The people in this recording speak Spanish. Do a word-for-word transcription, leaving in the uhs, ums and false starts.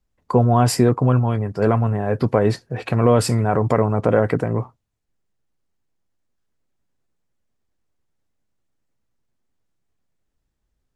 ¿Cómo ha sido como el movimiento de la moneda de tu país? Es que me lo asignaron para una tarea que tengo.